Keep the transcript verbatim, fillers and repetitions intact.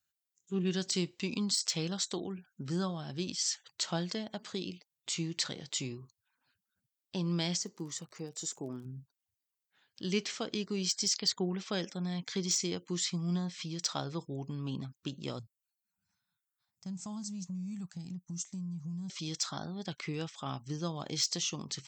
Du lytter til Byens Talerstol, Hvidovre Avis, tolvte april tyve treogtyve. En masse busser kører til skolen. Lidt for egoistisk af skoleforældrene at kritisere bus et hundrede fireogtredive-ruten, mener B J. Den forholdsvis nye lokale buslinje et hundrede fireogtredive, der kører fra Hvidovre S-station til